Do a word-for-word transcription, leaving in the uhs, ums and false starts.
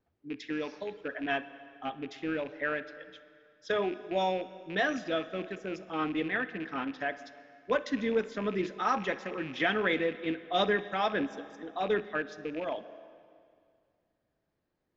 material culture and that uh, material heritage. So while MESDA focuses on the American context, what to do with some of these objects that were generated in other provinces, in other parts of the world?